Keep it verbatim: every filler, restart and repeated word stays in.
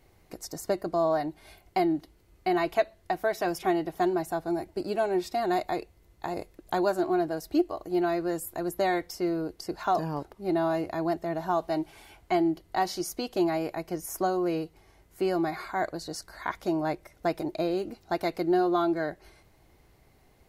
it's despicable. And, and, and I kept, at first I was trying to defend myself. I'm like, but you don't understand. I, I, I, I wasn't one of those people. You know, I was, I was there to, to help, to help. You know, I, I went there to help. And, and as she's speaking, I, I could slowly feel my heart was just cracking like, like an egg. Like I could no longer